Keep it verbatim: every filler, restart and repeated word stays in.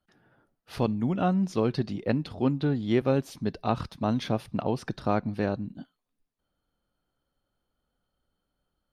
Von nun an sollte die Endrunde jeweils mit acht Mannschaften ausgetragen werden.